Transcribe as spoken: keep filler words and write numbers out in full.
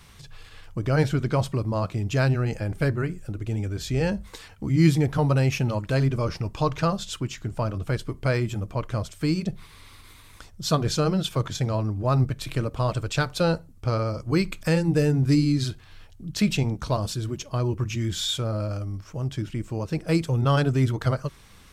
We're going through the Gospel of Mark in January and February at the beginning of this year. We're using a combination of daily devotional podcasts, which you can find on the Facebook page and the podcast feed. Sunday sermons focusing on one particular part of a chapter per week, and then these teaching classes, which I will produce um, one, two, three, four, I think eight or nine of these will come out